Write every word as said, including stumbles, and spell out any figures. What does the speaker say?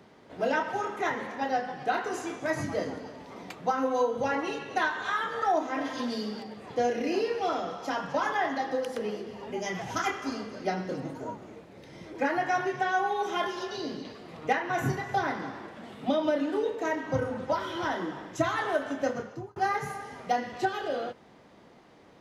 melaporkan kepada Datuk Seri Presiden bahawa wanita UMNO hari ini terima cabaran Datuk Seri dengan hati yang terbuka. Kerana kami tahu hari ini dan masa depan memerlukan perubahan cara kita bertugas dan cara